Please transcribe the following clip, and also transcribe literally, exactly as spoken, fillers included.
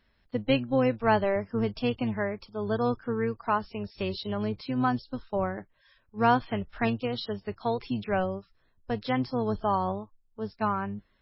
The big boy brother who had taken her to the little Karoo crossing station only two months before, rough and prankish as the colt he drove, but gentle withal, was gone.